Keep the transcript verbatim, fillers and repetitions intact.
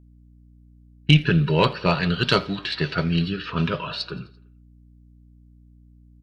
Ypenburg war ein Rittergut der Familie von der Osten.